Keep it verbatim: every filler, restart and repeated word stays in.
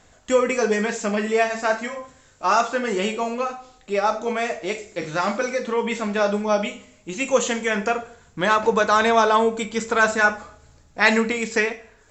Theoretical वे में समझ लिया है साथियों। आपसे मैं यही कहूंगा कि आपको मैं एक एग्जाम्पल के थ्रू भी समझा दूंगा। अभी इसी क्वेश्चन के अंदर मैं आपको बताने वाला हूं कि किस तरह से आप एन्युटी से